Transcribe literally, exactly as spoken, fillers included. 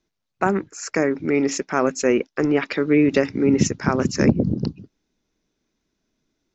Bansko Municipality and Yakoruda Municipality.